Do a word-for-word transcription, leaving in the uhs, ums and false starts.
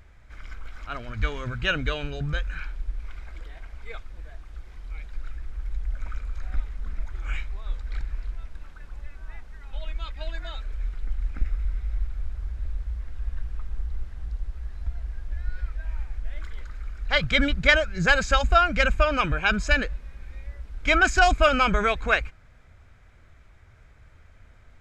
I don't want to go over. Get him going a little bit. Yeah. Hold him up, hold him up. Hey, give me, get it. Is that a cell phone? Get a phone number. Have him send it. Give him a cell phone number real quick.